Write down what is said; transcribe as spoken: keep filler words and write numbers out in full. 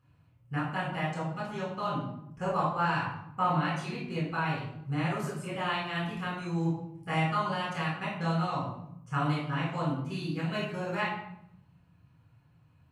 นับตั้งแต่จบมัธยมต้นเธอบอกว่าเป้าหมายชีวิตเปลี่ยนไปแม้รู้สึกเสียดายงานที่ทำอยู่แต่ต้องลาจากแมคโดนัลด์ชาวเน็ตหลายคนที่ยังไม่เคยแวะ